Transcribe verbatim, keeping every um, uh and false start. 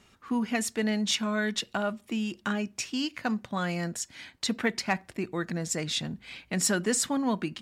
who has been in charge of the I T compliance to protect the organization. And so this one will be